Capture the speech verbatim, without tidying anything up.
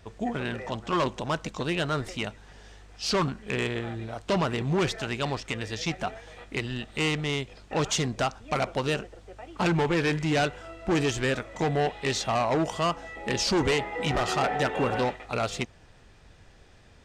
ocurre en el control automático de ganancia son eh, la toma de muestras, digamos, que necesita el M ochenta para poder, al mover el dial, puedes ver cómo esa aguja eh, sube y baja de acuerdo a la